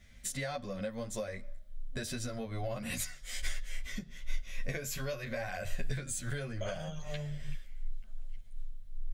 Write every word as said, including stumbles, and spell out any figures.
it's Diablo, and everyone's like, this isn't what we wanted. It was really bad. It was really bad. Um...